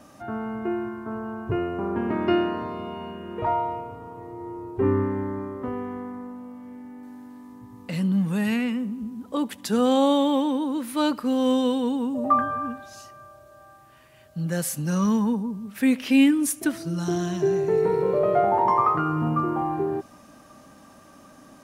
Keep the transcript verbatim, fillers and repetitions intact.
And when October goes, the snow begins to fly.